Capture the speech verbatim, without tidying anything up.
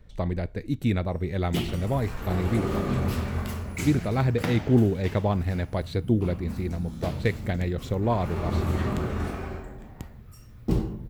tai mitä ette ikinä tarvii elämässänne vaihtaa, niin virta, virtalähde ei kulu eikä vanhene, paitsi se tuuletin siinä, mutta sekään ei, jos se on laadukas.